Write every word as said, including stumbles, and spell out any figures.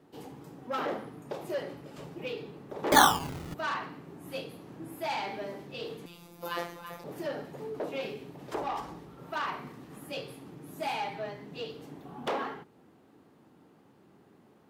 One, two, three, four, five, six, seven, eight. One, two, three, four, five, six, seven, eight. One.